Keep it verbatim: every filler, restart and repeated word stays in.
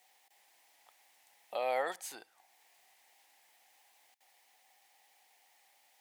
儿子